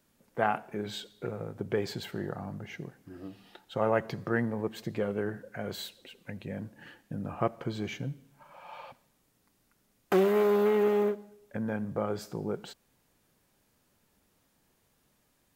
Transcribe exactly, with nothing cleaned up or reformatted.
that is uh, the basis for your embouchure. Mm-hmm. So I like to bring the lips together as, again, in the hup position, and then buzz the lips.